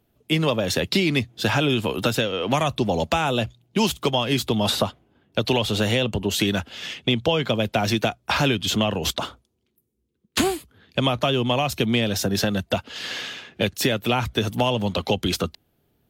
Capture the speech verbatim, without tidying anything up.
Inva-wc kiinni, se, häly, tai se varattu valo päälle, just kun mä oon istumassa ja tulossa se helpotus siinä, niin poika vetää sitä hälytysnarusta. Puh! Ja mä tajun, mä lasken mielessäni sen, että, että sieltä lähtee valvontakopista